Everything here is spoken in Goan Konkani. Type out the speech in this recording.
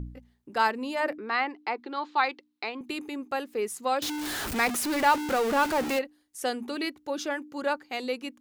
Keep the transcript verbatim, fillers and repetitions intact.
Garnier men Acno fight anti pimple face wash, Maxvida प्रौढां खातीर संतुलित पोशण पूरक हें लेगीत